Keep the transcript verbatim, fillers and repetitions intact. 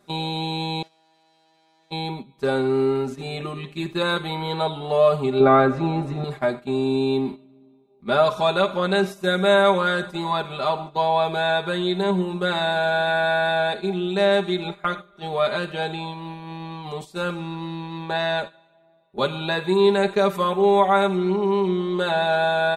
تنزيل الكتاب من الله العزيز الحكيم ما خلقنا السماوات والأرض وما بينهما إلا بالحق وأجل مسمى والذين كفروا عما